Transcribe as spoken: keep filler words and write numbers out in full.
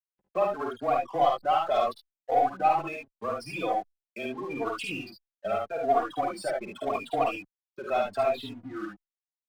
Thunderous Black Cross knockouts over Dominic Breazeale and Rudy Ortiz, and on February twenty-second, twenty twenty, took on Tyson Fury.